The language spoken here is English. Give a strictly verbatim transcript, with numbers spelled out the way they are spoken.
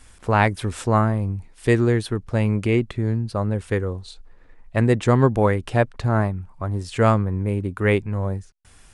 Flags were flying, fiddlers were playing gay tunes on their fiddles, and the drummer boy kept time on his drum and made a great noise.